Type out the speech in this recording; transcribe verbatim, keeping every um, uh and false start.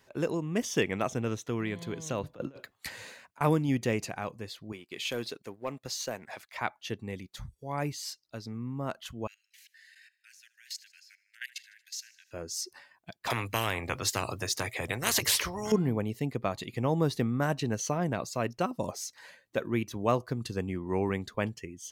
a little missing, and that's another story unto mm. itself. But look, our new data out this week, it shows that the one percent have captured nearly twice as much wealth as the rest of us, ninety-nine percent of us uh, combined at the start of this decade. And that's extraordinary when you think about it. You can almost imagine a sign outside Davos that reads, "Welcome to the new Roaring Twenties."